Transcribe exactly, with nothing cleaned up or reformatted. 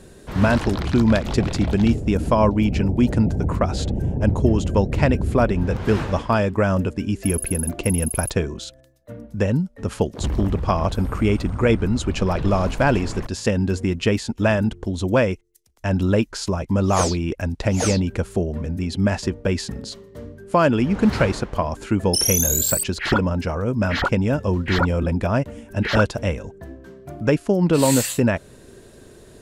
Mantle plume activity beneath the Afar region weakened the crust and caused volcanic flooding that built the higher ground of the Ethiopian and Kenyan plateaus. Then, the faults pulled apart and created grabens, which are like large valleys that descend as the adjacent land pulls away, and lakes like Malawi and Tanganyika form in these massive basins. Finally, you can trace a path through volcanoes such as Kilimanjaro, Mount Kenya, Oludenying Lengai, and Erta Ale. They formed along a thin axis